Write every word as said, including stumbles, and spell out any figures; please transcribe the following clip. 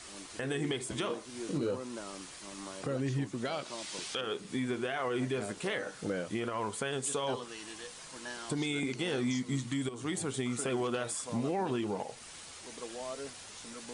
And then he makes the joke. Yeah. Apparently he forgot. Uh, either that or he doesn't care. Yeah. You know what I'm saying? So to me, again, you, you do those research and you say, well, that's morally wrong.